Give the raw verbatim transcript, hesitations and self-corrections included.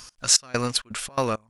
A silence would follow.